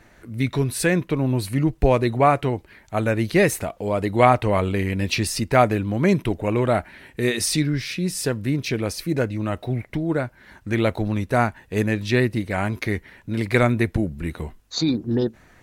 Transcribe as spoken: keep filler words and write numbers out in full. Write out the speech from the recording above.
vi consentono uno sviluppo adeguato alla richiesta o adeguato alle necessità del momento, qualora eh, si riuscisse a vincere la sfida di una cultura della comunità energetica anche nel grande pubblico? Sì, le